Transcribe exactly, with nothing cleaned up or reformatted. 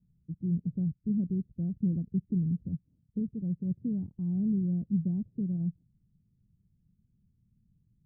Altså, det her det er et spørgsmål om ægte mennesker. Ægte restauratører, ejerledere, iværksættere,